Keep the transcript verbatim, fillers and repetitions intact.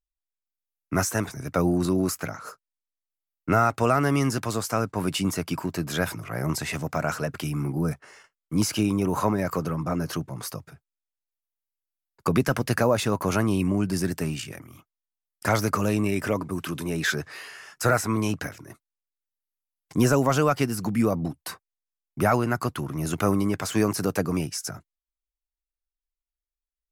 Następny wypełzł strach. Na polanę między pozostałe po wycince kikuty drzew nurzające się w oparach lepkiej mgły, niskie i nieruchome jak odrąbane trupom stopy. Kobieta potykała się o korzenie i muldy zrytej ziemi. Każdy kolejny jej krok był trudniejszy, coraz mniej pewny. Nie zauważyła, kiedy zgubiła but. Biały na koturnie, zupełnie niepasujący do tego miejsca.